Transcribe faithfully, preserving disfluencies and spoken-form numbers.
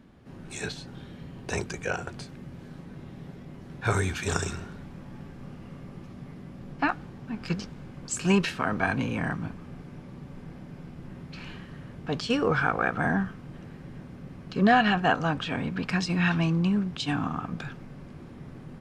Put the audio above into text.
Yes, thank the gods. How are you feeling? Oh, I could sleep for about a year. But, but you, however, do not have that luxury because you have a new job.